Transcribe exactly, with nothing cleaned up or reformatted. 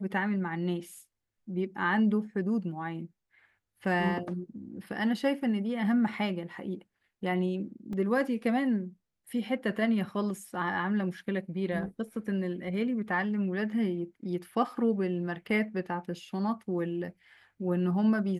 بيتعامل مع الناس، بيبقى عنده حدود معينة. ف... مم. فأنا شايفة إن دي أهم حاجة الحقيقة. يعني دلوقتي كمان في حتة تانية خالص ع- عاملة مشكلة كبيرة، قصة إن الأهالي بتعلم ولادها يت- يتفخروا بالماركات بتاعة الشنط وال... وإن هما بي...